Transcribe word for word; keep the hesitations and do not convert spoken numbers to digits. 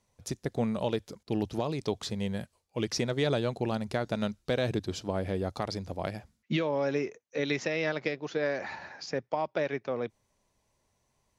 Sitten kun olit tullut valituksi, niin oliko siinä vielä jonkunlainen käytännön perehdytysvaihe ja karsintavaihe? Joo, eli, eli sen jälkeen kun se, se paperit oli